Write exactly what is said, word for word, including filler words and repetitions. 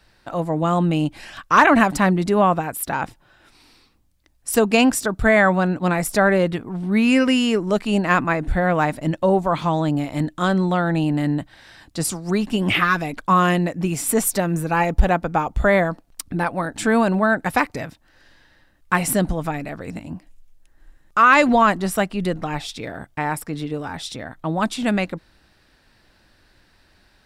overwhelm me. I don't have time to do all that stuff. So gangster prayer, when, when I started really looking at my prayer life and overhauling it and unlearning and just wreaking havoc on these systems that I had put up about prayer that weren't true and weren't effective, I simplified everything. I want, just like you did last year, I asked you to do last year, I want you to make a